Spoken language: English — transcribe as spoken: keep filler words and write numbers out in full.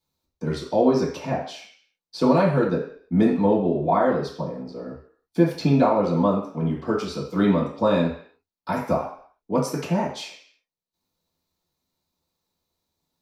There's always a catch. So when I heard that Mint Mobile wireless plans are fifteen dollars a month when you purchase a three-month plan, I thought, what's the catch?